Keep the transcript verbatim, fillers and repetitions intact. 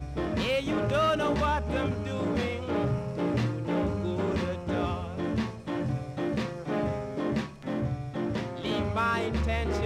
Yeah, you don't know what I'm doing, you no good at all. Leave my intention.